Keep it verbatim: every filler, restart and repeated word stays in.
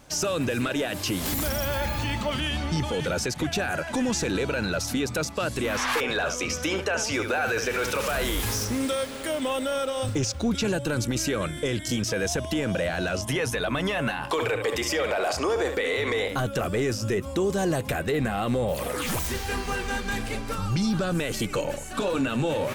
Son del mariachi. Y podrás escuchar cómo celebran las fiestas patrias en las distintas ciudades de nuestro país. ¿De qué manera? Escucha la transmisión el quince de septiembre a las diez de la mañana, con repetición a las nueve pm a través de toda la cadena Amor. ¡Viva México! Con amor.